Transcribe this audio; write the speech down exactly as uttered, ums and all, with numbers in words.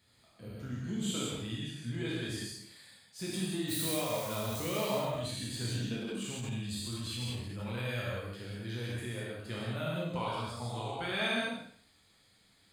euh, plus qu'une seule prise, l'U S B-C. C'est une vieille histoire, là encore, hein, puisqu'il s'agit de l'adoption d'une disposition qui était dans l'air, euh, qui avait déjà été adoptée en amont par les instances européennes.